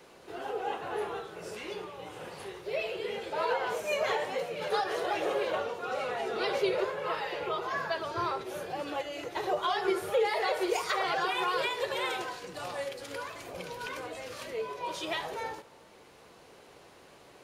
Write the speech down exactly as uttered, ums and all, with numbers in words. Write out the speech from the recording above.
She has.